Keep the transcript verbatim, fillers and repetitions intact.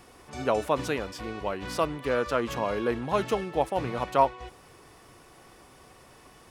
有分析人士認為，新嘅制裁離唔開中國方面嘅合作。